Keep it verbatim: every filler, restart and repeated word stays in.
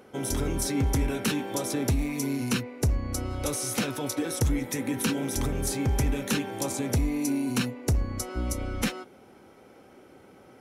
Ums Prinzip, jeder kriegt, was er gibt. Das ist live auf der Street, hier geht's nur ums Prinzip, jeder kriegt, was er gibt.